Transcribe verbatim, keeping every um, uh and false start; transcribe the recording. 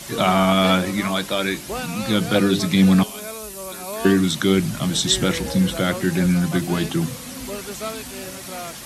Uh, you know, I thought it got better as the game went on. The period was good. Obviously, special teams factored in in a big way too.